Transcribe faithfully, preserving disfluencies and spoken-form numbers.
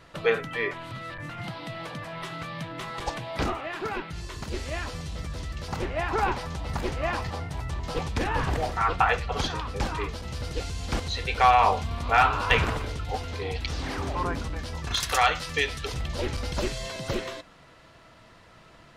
verde. Mau ngatain terus verde. Sini kau, banting. Oke. Strike pintu.